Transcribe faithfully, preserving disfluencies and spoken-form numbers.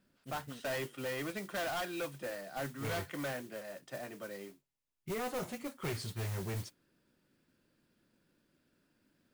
back safely. It was incredible. I loved it. I'd yeah. recommend it to anybody. Yeah, I don't think of Greece as being a winter